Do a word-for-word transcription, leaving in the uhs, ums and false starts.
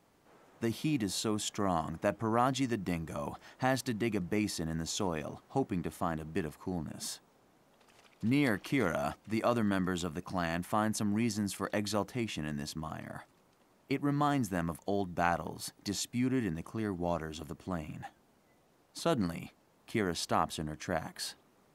The heat is so strong that Paraji the dingo has to dig a basin in the soil, hoping to find a bit of coolness. Near Kira, the other members of the clan find some reasons for exultation in this mire. It reminds them of old battles disputed in the clear waters of the plain. Suddenly, Kira stops in her tracks.